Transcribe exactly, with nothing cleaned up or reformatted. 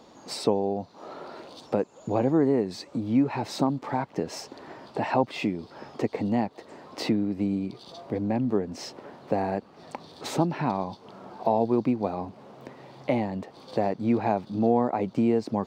soul, but whatever it is, you have some practice that helps you to connect to the remembrance that somehow all will be well, and that you have more ideas, more